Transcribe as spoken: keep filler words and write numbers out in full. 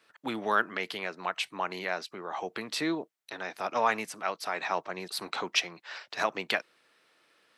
we weren't making as much money as we were hoping to. And I thought, oh, I need some outside help. I need some coaching to help me get